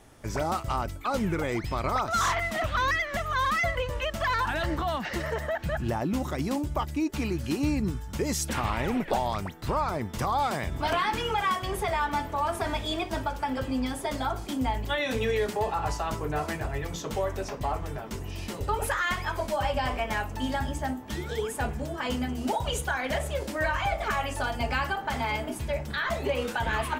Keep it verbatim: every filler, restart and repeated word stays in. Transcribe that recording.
Za at Andre Paras. Mahal, mahal, mahal din kita. Alam ko. Lalo kayong pakikiligin. This time on Prime Time. Maraming maraming salamat po sa mainit na pagtanggap ninyo sa Love Team namin. Ngayong New Year po, aasahan po namin ang inyong suporta sa bago namin show. Kung saan ako po ay gaganap bilang isang P A sa buhay ng movie star na si Brian Harrison na gagampanan Mister Andre Paras.